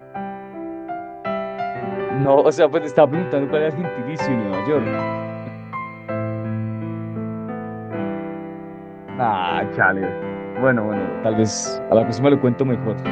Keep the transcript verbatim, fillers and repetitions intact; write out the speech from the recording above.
No, o sea, pues te estaba preguntando cuál era el gentilicio de Nueva York. Ah, chale. Bueno, bueno, tal vez a la próxima lo cuento mejor.